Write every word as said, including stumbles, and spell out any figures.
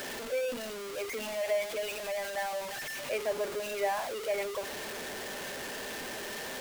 y estoy muy agradecida de que me hayan dado esta oportunidad y que hayan confiado.